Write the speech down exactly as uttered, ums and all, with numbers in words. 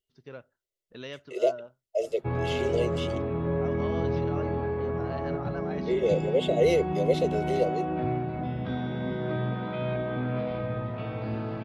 افتكرها اللي هي بتبقى قصدك جي اي جي؟ اه جي اي. انا معلقه معايا ايه يا باشا؟ عيب يا باشا، ده دي لعبتي.